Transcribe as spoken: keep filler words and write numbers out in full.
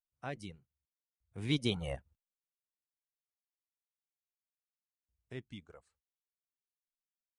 один. Введение. Эпиграф.